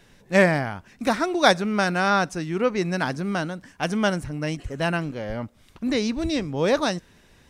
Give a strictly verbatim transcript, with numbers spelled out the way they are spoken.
네, 그러니까 한국 아줌마나 저 유럽에 있는 아줌마는 아줌마는 상당히 대단한 거예요. 근데 이분이 뭐에 관심?